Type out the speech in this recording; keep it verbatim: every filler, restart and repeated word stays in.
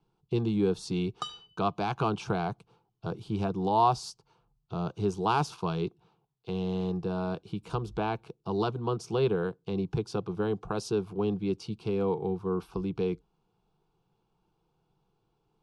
in the U F C, got back on track. Uh, he had lost uh, his last fight, and uh, he comes back eleven months later, and he picks up a very impressive win via T K O over Felipe